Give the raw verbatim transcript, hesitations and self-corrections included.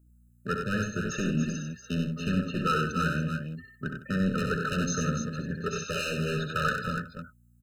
Replace the T's in Tim Tebow's name with any other consonant to give the Star Wars character.